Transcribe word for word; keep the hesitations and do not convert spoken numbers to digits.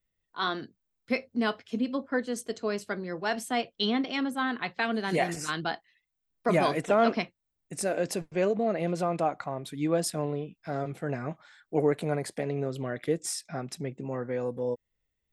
Um, now, can people purchase the toys from your website and Amazon? I found it on yes. Amazon, but from yeah, both. it's on. Okay. It's a, it's available on Amazon dot com, so U S only um, for now. We're working on expanding those markets um, to make them more available